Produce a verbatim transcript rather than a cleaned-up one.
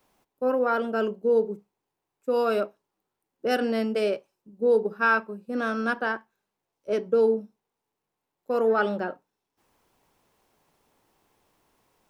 Korwal ngal goobu cooyo ɓernde nde goobu haako hinanata e dow korwal ngal.